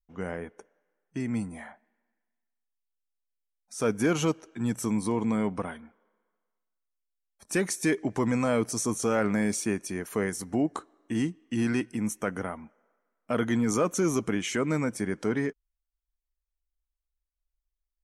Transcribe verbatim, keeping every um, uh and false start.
пугает и меня. Содержит нецензурную брань. В тексте упоминаются социальные сети Facebook и или Instagram, организации, запрещенные на территории